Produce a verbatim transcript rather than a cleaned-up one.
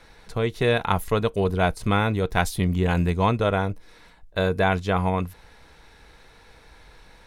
هایی که افراد قدرتمند یا تصمیم گیرندگان دارن در جهان.